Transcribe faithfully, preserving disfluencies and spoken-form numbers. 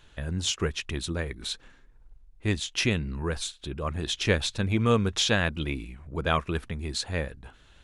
and stretched his legs. His chin rested on his chest, and he murmured sadly, without lifting his head,